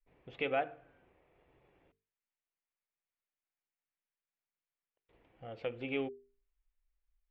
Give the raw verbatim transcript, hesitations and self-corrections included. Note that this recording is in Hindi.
उसके बाद हाँ, सब्जी के ऊपर